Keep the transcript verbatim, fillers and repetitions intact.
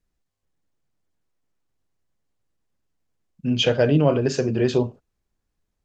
شغالين ولا لسه بيدرسوا؟